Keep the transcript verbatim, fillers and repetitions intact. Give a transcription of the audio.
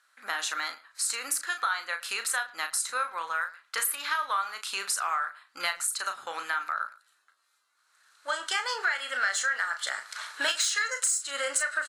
measurement, students could line their cubes up next to a ruler to see how long the cubes are next to the whole number. When getting ready to measure an object, make sure that students are